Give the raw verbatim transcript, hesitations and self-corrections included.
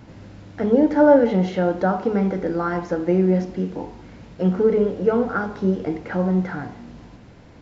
A new television show documented the lives of various people, including Yong Ah Kee and Kelvin Tan.